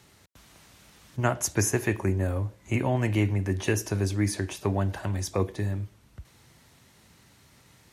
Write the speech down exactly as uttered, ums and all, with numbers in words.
Not specifically, no. He only gave me the gist of his research the one time I spoke to him.